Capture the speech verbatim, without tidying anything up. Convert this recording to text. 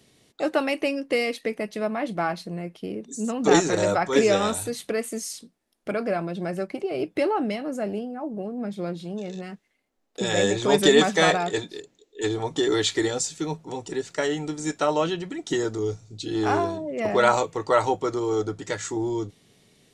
Eu também tenho que ter a expectativa mais baixa, né? Que não dá Pois para é, levar pois é. crianças para esses programas, mas eu queria ir pelo menos ali em algumas lojinhas, né? Que É, vendem eles vão coisas querer mais ficar. baratas. ele- Eles vão querer, as crianças ficam- vão querer ficar indo visitar a loja de brinquedo, de Ai, procurar, ai. procurar roupa do, do Pikachu.